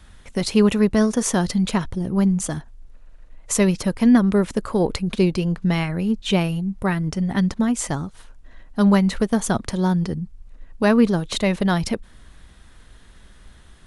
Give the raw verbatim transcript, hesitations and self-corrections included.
that he would rebuild a certain chapel at Windsor. So he took a number of the court, including Mary, Jane, Brandon, and myself, and went with us up to London, where we lodged overnight at